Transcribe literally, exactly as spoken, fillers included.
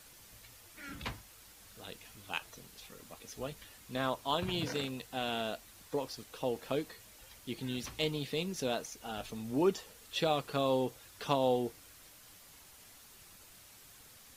like that, and throw buckets away. Now I'm using uh, blocks of coal coke. You can use anything, so that's uh, from wood, charcoal, coal,